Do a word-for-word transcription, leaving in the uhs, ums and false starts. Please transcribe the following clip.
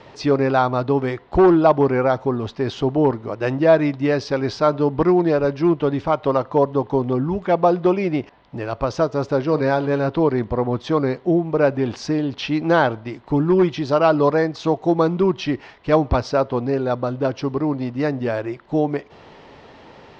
Zione Lama, dove collaborerà con lo stesso Borgo. Ad Agnari il D S Alessandro Bruni ha raggiunto di fatto l'accordo con Luca Baldolini, nella passata stagione allenatore in promozione Umbra del Selci Nardi. Con lui ci sarà Lorenzo Comanducci, che ha un passato nella Baldaccio Bruni di Agnari come